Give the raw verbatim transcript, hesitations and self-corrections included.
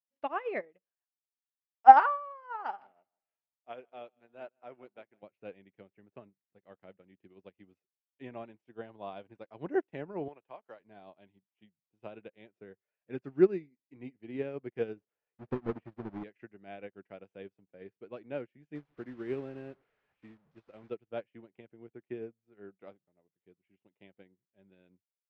fired. Ah! I uh, and that I went back and watched that Andy Cohen stream. It's on like archived on YouTube. It was like he was in on Instagram Live, and he's like, "I wonder if Tamara will want to talk right now," and he she decided to answer. And it's a really neat video because you think maybe she's going to be extra dramatic or try to save some face, but like no, she seems pretty real in it. She just owns up to the fact she went camping with her kids, or I don't know with her kids, but she just went camping, and then